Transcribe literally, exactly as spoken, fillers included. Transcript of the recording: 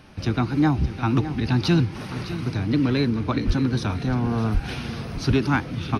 chiều cao khác nhau, hàng đục đến hàng trơn, có thể nhấc máy lên và gọi điện cho bên cơ sở theo số điện thoại hoặc